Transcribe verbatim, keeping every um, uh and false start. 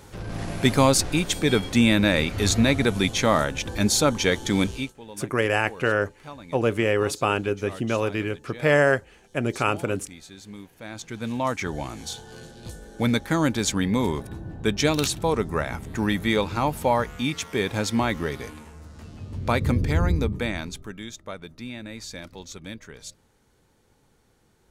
Because each bit of D N A is negatively charged and subject to an equal... It's a great actor. Olivier responded, the humility to prepare and the confidence. Smaller pieces move faster than larger ones. When the current is removed, the gel is photographed to reveal how far each bit has migrated. By comparing the bands produced by the D N A samples of interest,